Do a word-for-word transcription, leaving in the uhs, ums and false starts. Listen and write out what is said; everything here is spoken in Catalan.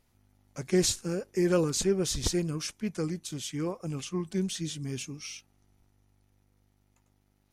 Aquesta era la seva sisena hospitalització en els últims sis mesos.